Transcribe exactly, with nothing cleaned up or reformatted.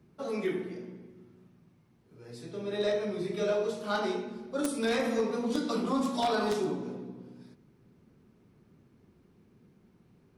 Phone gift किया। वैसे तो मेरे लाइफ में म्यूजिक के अलावा कुछ था नहीं, पर उस नए फोन पे मुझे अननोन कॉल आने शुरू हो गए।